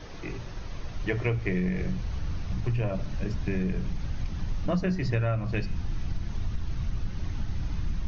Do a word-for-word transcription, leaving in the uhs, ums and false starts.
Y yo creo que, escucha, este, no sé si será, no sé,